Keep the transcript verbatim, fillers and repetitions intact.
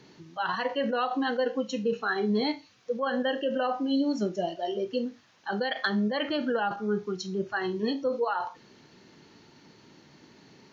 बाहर के ब्लॉक में अगर कुछ डिफाइन है तो वो अंदर के ब्लॉक में यूज़ हो जाएगा, लेकिन अगर अंदर के ब्लॉक में कुछ डिफाइन है तो वो आप